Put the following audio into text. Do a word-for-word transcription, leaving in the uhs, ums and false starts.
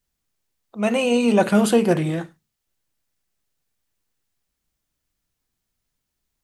मैंने यही लखनऊ से ही करी है।